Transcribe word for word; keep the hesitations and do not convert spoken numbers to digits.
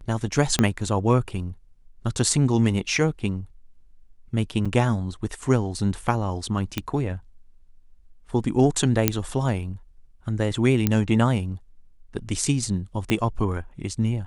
Now the dressmakers are working, not a single minute shirking, making gowns with frills and fallals mighty queer. For the autumn days are flying, and there's really no denying that the season of the opera is near.